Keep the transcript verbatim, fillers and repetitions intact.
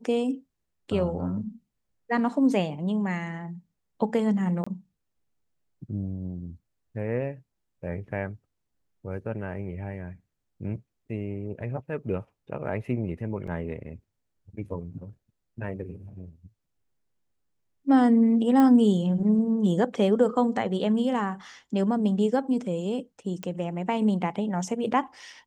Ờ Kiểu ha. ra nó không rẻ nhưng mà ok hơn Hà Nội. Ừm, thế để anh xem, với tuần này anh nghỉ hai ngày. Ừ, thì anh sắp xếp được, chắc là anh xin nghỉ thêm một ngày để đi cùng thôi. Này được. Mà ý là nghỉ nghỉ gấp thế có được không? Tại vì em nghĩ là nếu mà mình đi gấp như thế thì cái vé máy bay mình đặt ấy nó sẽ bị đắt.